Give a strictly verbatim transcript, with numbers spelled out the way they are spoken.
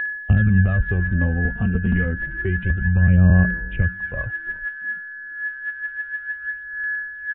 Ivan Bassel's novel Under the Yoke features Mayar Chukba.